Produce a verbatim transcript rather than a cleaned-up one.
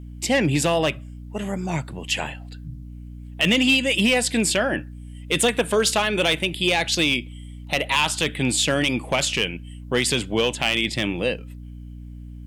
Tim, he's all like, what a remarkable child. And then he he has concern. It's like the first time that I think he actually had asked a concerning question where he says, will Tiny Tim live?